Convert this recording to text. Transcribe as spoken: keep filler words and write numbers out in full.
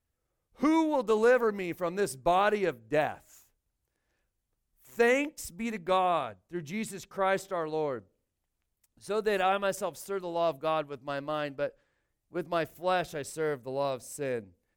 Who will deliver me from this body of death? Thanks be to God through Jesus Christ our Lord. So that I myself serve the law of God with my mind, but with my flesh I serve the law of sin.